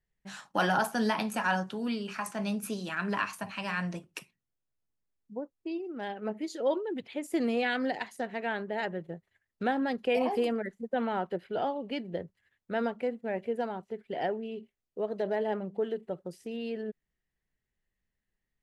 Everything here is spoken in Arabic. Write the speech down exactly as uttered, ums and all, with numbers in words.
ولا اصلا لا انت على طول حاسه ان انت عامله احسن حاجه عندك؟ بصي، ما ما فيش ام بتحس ان هي عامله احسن حاجه عندها ابدا. مهما كانت هي بجد؟ مركزه مع طفل، اه جدا. مهما كانت مركزه مع الطفل قوي، واخده بالها من كل التفاصيل،